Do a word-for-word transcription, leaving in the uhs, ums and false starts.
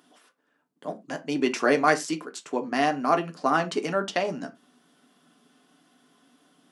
Don't let me betray my secrets to a man not inclined to entertain them."